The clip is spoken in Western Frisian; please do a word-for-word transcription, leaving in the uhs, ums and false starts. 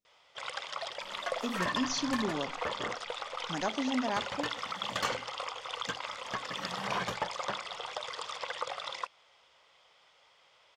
Ik bin ietsje de boer, mar dat is in grapje.